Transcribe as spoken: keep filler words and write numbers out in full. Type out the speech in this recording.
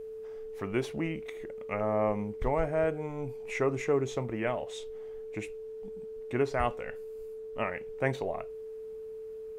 For this week, um, go ahead and show the show to somebody else. Just get us out there. All right, thanks a lot.